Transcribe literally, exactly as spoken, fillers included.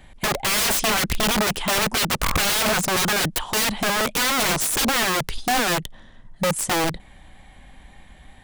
and as he repeated mechanically the cry his mother had taught him, Ariel suddenly appeared and said,